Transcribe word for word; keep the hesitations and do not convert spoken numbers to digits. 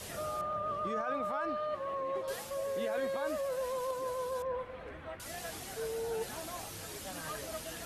You having fun? You having fun?